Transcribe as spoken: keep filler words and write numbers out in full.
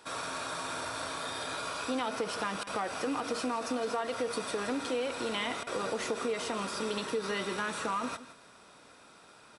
Yine ateşten çıkarttım. Ateşin altında özellikle tutuyorum ki yine o şoku yaşamasın. bin iki yüz dereceden şu an